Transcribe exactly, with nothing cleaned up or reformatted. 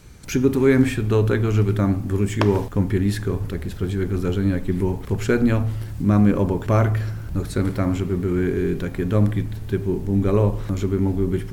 Przygotowujemy się do tego, żeby tam wróciło kąpielisko, takie z prawdziwego zdarzenia, jakie było poprzednio. Mamy obok park, no chcemy tam, żeby były takie domki typu bungalow, żeby mogły być